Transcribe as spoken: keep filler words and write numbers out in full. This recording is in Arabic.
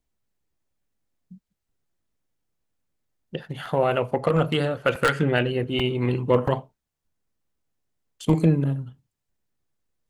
يعني هو لو فكرنا فيها فالفئات المالية دي من بره، بس ممكن